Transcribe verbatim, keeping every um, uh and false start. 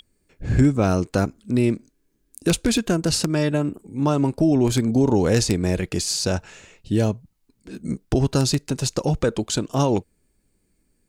hyvältä, niin jos pysytään tässä meidän maailman kuuluisin guru-esimerkissä ja puhutaan sitten tästä opetuksen alku,